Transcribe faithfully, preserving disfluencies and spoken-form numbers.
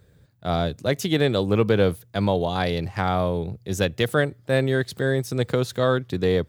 Uh, I'd like to get in a little bit of M O I and how is that different than your experience in the Coast Guard? Do they